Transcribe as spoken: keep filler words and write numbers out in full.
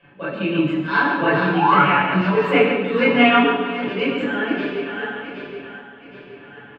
What do you need to, what do you need to have? Say, do it now. Do it now.